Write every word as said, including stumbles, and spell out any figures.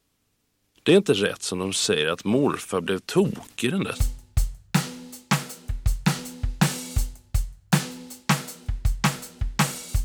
Det är inte rätt som de säger att morfar blev tokig den där.